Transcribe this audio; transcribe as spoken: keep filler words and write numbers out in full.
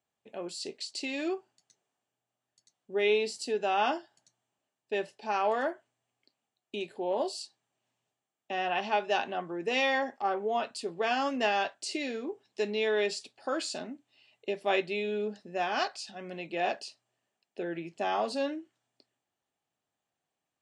zero six two raised to the fifth power equals, and I have that number there. I want to round that to the nearest person. If I do that, I'm going to get thirty thousand